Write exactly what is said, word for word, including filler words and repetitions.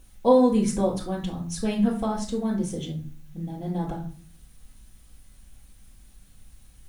All these thoughts went on, swaying her first to one decision, and then another.